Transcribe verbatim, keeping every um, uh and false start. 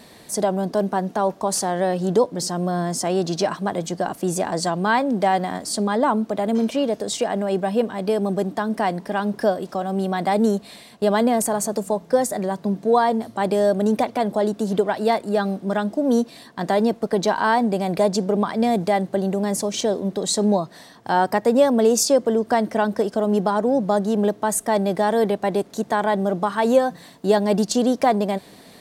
Sedang menonton Pantau Kos Sara Hidup bersama saya Jijik Ahmad dan juga Afizia Azaman, dan semalam Perdana Menteri Datuk Seri Anwar Ibrahim ada membentangkan kerangka ekonomi madani yang mana salah satu fokus adalah tumpuan pada meningkatkan kualiti hidup rakyat yang merangkumi antaranya pekerjaan dengan gaji bermakna dan perlindungan sosial untuk semua. Katanya Malaysia perlukan kerangka ekonomi baru bagi melepaskan negara daripada kitaran berbahaya yang dicirikan dengan